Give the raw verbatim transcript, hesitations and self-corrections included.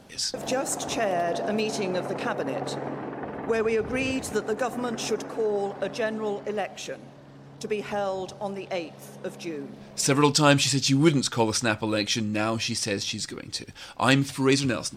I've just chaired a meeting of the Cabinet where we agreed that the Government should call a general election to be held on the eighth of June. Several times she said she wouldn't call a snap election. Now she says she's going to. I'm Fraser Nelson.